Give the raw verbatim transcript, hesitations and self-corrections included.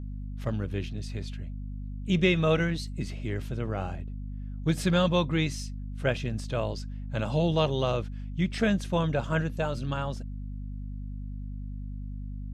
from Revisionist History. eBay Motors is here for the ride. With some elbow grease, fresh installs, and a whole lot of love, you transformed one hundred thousand miles